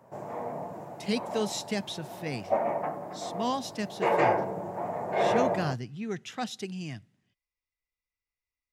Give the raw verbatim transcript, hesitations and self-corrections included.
Take those steps of faith, small steps of faith. Show God that you are trusting Him.